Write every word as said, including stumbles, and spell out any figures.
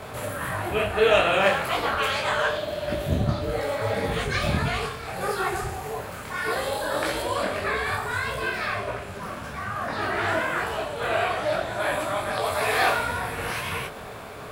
เพื่อนเสื้อเลย